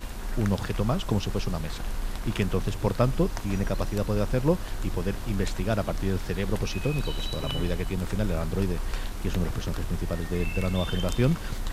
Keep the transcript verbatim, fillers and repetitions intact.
un objeto más como si fuese una mesa, y que entonces por tanto tiene capacidad de poder hacerlo y poder investigar a partir del cerebro positónico, que es toda la movida que tiene al final el androide, que es uno de los personajes principales de, de la nueva generación,